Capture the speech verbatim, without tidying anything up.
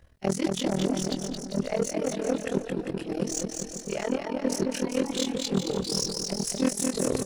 As it changed, and as it hoped would be the case, the animal was a trained shooting horse and stood still,